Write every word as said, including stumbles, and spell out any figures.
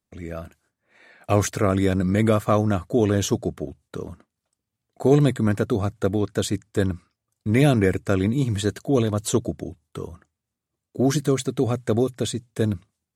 Australian megafauna kuolee sukupuuttoon. kolmekymmentätuhatta vuotta sitten Neandertalin ihmiset kuolevat sukupuuttoon. kuusitoistatuhatta vuotta sitten